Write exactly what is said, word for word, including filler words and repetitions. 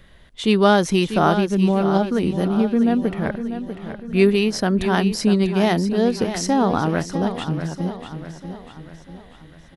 She was, he she thought, was, even he more thought, lovely than he remembered her. remembered her. Beauty, sometimes Beauty, seen again, does excel our recollections of it.